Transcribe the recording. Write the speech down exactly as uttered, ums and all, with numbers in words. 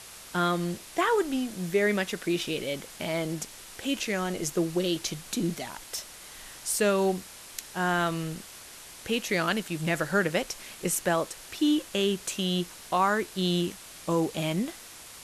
um, that would be very much appreciated. And Patreon is the way to do that. So, um, Patreon, if you've never heard of it, is spelled P A T R E O N.